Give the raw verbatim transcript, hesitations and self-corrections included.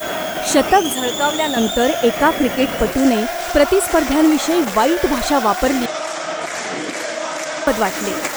शतक झळकावल्यानंतर एका क्रिकेटपटूने प्रतिस्पर्ध्यांविषयी वाईट भाषा वापरली वाटले.